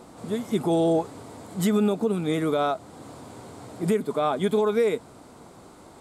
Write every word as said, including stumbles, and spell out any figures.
でこう自分の好みのメールが出るとかいうところで